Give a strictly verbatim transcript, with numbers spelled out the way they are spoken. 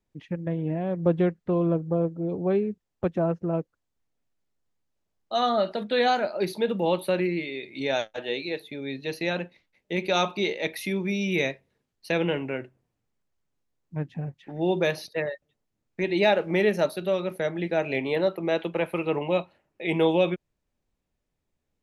Tension नहीं है, budget तो लगभग वही पचास लाख। हाँ तब तो यार इसमें तो बहुत सारी ये आ जाएगी एसयूवी, जैसे यार एक आपकी एक्सयूवी है सेवन हंड्रेड, अच्छा अच्छा। वो बेस्ट है। फिर यार मेरे हिसाब से तो अगर फैमिली कार लेनी है ना, तो मैं तो प्रेफर करूंगा इनोवा भी।